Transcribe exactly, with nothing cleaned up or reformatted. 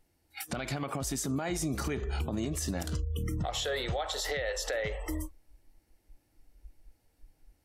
Then I came across this amazing clip on the internet. I'll show you. Watch us here. Stay.